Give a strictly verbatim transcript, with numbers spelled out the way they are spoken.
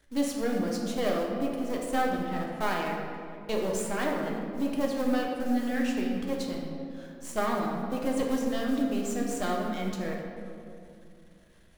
This room was chilled because it seldom had a fire. It was silent because remote from the nursery and kitchen. Solemn because it was known to be so seldom entered.